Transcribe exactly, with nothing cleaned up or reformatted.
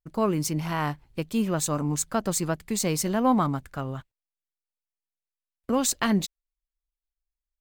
Collinsin hää ja kihlasormus katosivat kyseisellä lomamatkalla. Los Angeles.